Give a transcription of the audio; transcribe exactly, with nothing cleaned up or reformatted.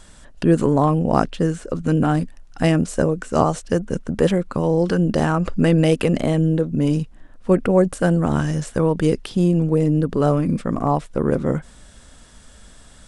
Through the long watches of the night, I am so exhausted that the bitter cold and damp may make an end of me, for toward sunrise there will be a keen wind blowing from off the river.